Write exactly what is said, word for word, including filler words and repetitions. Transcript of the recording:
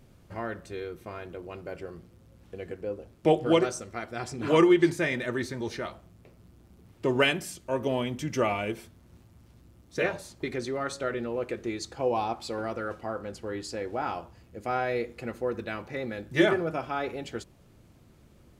hard to find a one bedroom in a good building but for what, less than five thousand dollars. What have we been saying every single show? The rents are going to drive sales. Yes, because you are starting to look at these co-ops or other apartments where you say, wow, if I can afford the down payment, yeah. even with a high interest